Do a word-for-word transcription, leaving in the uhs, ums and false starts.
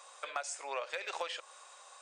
مسرورا خیلی خوش